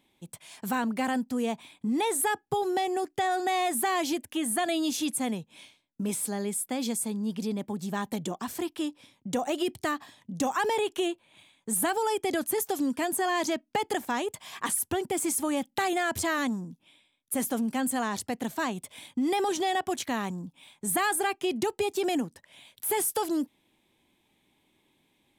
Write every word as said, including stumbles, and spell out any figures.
vám garantuje nezapomenutelné zážitky za nejnižší ceny. Mysleli jste, že se nikdy nepodíváte do Afriky, do Egypta, do Ameriky? Zavolejte do cestovní kanceláře Petr Fajt a splňte si svoje tajná přání. Cestovní kancelář Petr Fajt, nemožné na počkání, zázraky do pěti minut. Cestovní